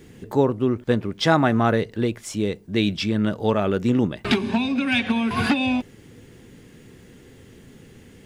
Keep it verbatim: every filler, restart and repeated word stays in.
recordul pentru cea mai mare lecție de igienă orală din lume.